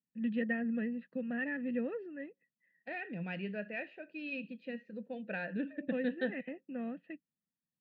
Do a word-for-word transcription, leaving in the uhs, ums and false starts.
Do Dia das Mães ficou maravilhoso, né. É, meu marido até achou que que tinha sido comprado. Pois é, nossa.